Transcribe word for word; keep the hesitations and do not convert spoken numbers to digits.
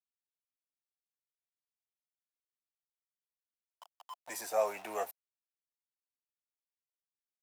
This is how we do it.